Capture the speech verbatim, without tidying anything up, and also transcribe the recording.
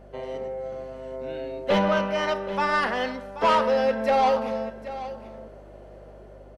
Then we're gonna find Father Dog.